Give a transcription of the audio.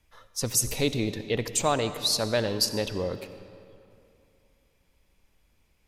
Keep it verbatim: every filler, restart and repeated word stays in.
Sophisticated electronic surveillance network.